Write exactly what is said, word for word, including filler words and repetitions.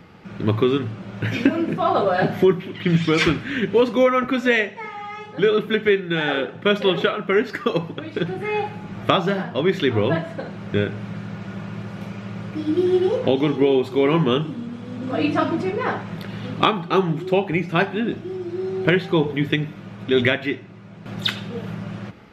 My cousin. One follower? One fucking person. What's going on, cousin? Little flipping uh, personal chat on Periscope. Which cousin? Fazza, obviously, bro. Yeah. All good, bro. What's going on, man? What are you talking to him now? I'm I'm talking. He's typing, isn't it? Periscope, new thing, little gadget.